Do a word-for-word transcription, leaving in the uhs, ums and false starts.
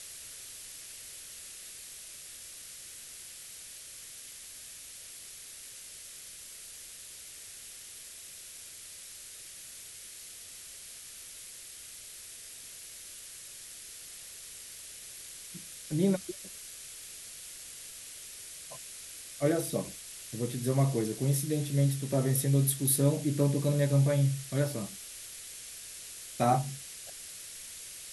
Nina, olha só. Eu vou te dizer uma coisa. Coincidentemente, tu tá vencendo a discussão e estão tocando minha campainha. Olha só. Tá?